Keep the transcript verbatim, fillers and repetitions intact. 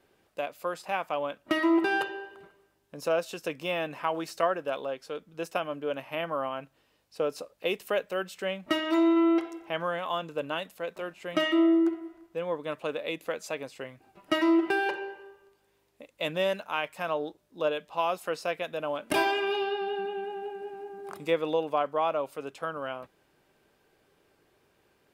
that first half I went, and so that's just again how we started that leg. So this time I'm doing a hammer on. So it's eighth fret, third string, hammering onto the ninth fret, third string. Then we're going to play the eighth fret, second string. And then I kind of let it pause for a second. Then I went and gave it a little vibrato for the turnaround.